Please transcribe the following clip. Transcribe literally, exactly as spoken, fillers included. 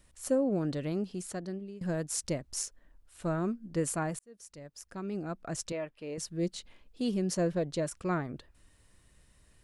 So wondering, he suddenly heard steps, firm, decisive steps coming up a staircase which he himself had just climbed.